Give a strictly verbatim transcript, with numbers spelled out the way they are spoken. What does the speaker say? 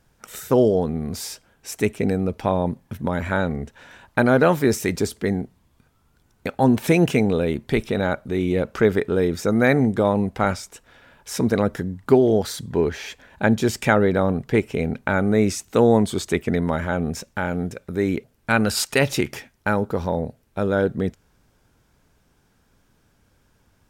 thorns sticking in the palm of my hand. And I'd obviously just been unthinkingly picking at the uh, privet leaves and then gone past something like a gorse bush and just carried on picking. And these thorns were sticking in my hands, and the anaesthetic alcohol allowed me